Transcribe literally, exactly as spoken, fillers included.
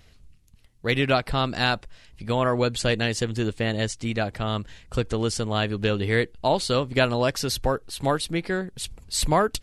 radio dot com app. If you go on our website, nine seven two the fan S D dot com, click the Listen Live, you'll be able to hear it. Also, if you got an Alexa smart, smart speaker, smart